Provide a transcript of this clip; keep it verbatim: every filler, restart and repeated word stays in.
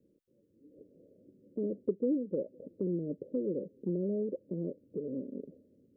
Add the Green Book in my playlist Mellowed Out Dreams.